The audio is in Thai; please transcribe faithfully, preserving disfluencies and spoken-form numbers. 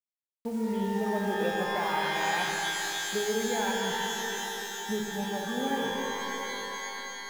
พรุ่งนี้เป็นวันหยุดราชการนะรู้หรือยังหยุดเถอะด้วย